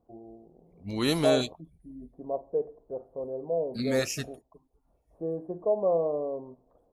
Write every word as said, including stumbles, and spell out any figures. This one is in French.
ou Oui, c'est pas un mais, truc qui, qui m'affecte personnellement, ou bien mais je c'est, trouve que c'est c'est comme un,